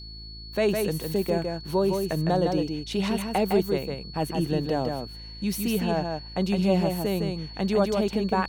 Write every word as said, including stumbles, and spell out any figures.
Face, Face and, and figure, figure voice, voice and melody, melody. She, has she has everything, everything has Evelyn Dove. You see her, and you hear her sing, and you are taken back